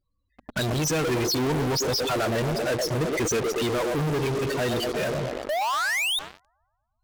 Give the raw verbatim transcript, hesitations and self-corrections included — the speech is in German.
An dieser Revision muss das Parlament als Mitgesetzgeber unbedingt beteiligt werden.